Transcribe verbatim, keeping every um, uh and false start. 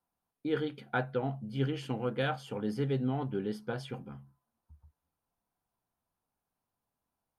Éric Hattan dirige son regard sur les événements de l'espace urbain.